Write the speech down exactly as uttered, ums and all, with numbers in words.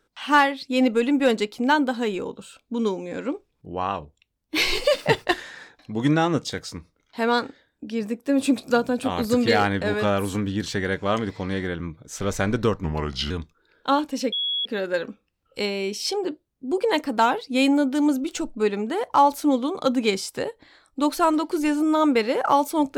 her yeni bölüm bir öncekinden daha iyi olur. Bunu umuyorum. Wow. Bugün ne anlatacaksın? Hemen girdik değil mi? Çünkü zaten çok Artık uzun bir... Artık yani bu evet. kadar uzun bir girişe gerek var mıydı? Konuya girelim. Sıra sende dört numaracığım. Ah teşekkür ederim. Ee, şimdi bugüne kadar yayınladığımız birçok bölümde Altınoluk'un adı geçti. doksan dokuz yazından beri altı